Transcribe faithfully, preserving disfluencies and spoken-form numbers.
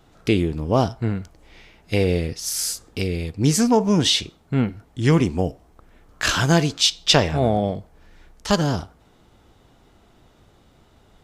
っていうのは、うんえーえー、水の分子よりもかなりちっちゃい穴、うん、ただ